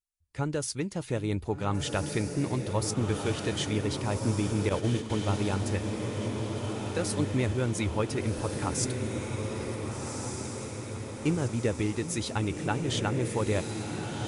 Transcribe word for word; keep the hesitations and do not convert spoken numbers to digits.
Kann das Winterferienprogramm stattfinden und Drosten befürchtet Schwierigkeiten wegen der Omikron-Variante? Das und mehr hören Sie heute im Podcast. Immer wieder bildet sich eine kleine Schlange vor der